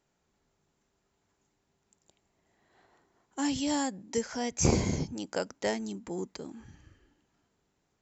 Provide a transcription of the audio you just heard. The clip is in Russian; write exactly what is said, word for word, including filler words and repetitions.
а я отдыхать никогда не буду